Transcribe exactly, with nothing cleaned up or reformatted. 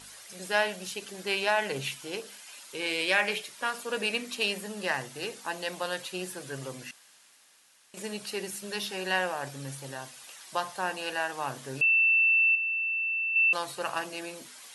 güzel bir şekilde yerleşti. E, yerleştikten sonra benim çeyizim geldi. Annem bana çeyiz hazırlamış. Çeyizin içerisinde şeyler vardı mesela. Battaniyeler vardı. Ondan sonra annemin